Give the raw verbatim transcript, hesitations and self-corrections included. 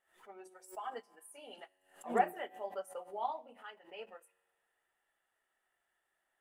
Crews responded to the scene. A resident told us the wall behind the neighbor's